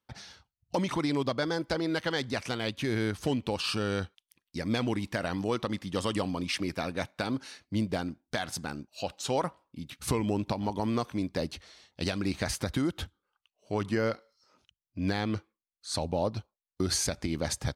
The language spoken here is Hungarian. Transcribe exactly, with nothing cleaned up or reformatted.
Amikor én oda bementem, én nekem egyetlen egy fontos ilyen memory terem volt, amit így az agyamban ismételgettem, minden percben hatszor, így fölmondtam magamnak, mint egy, egy emlékeztetőt, hogy nem szabad összetéveszthetni